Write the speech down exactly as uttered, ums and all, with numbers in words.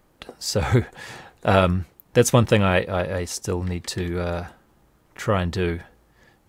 So um, that's one thing I, I, I still need to uh, try and do,